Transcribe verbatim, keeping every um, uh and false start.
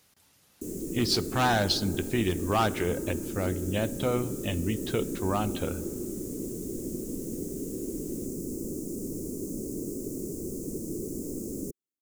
He surprised and defeated Roger at Fragneto and retook Taranto.